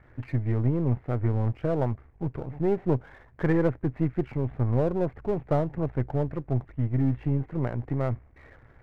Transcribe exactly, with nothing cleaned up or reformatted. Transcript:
Znači violinu sa violončelom u tom smislu kreira specifičnu sonornost konstantno se kontrapunktski igrajući instrumentima.